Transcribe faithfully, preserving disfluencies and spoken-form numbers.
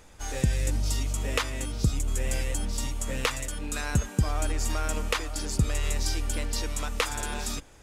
Bad, she bad, she bad, she bad. Now the party's model bitches, man, she catching my eye.